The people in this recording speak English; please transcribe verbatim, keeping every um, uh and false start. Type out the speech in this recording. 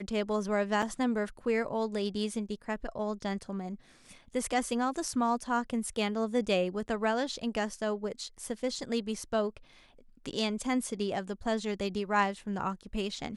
tables were a vast number of queer old ladies and decrepit old gentlemen, discussing all the small talk and scandal of the day with a relish and gusto which sufficiently bespoke the intensity of the pleasure they derived from the occupation.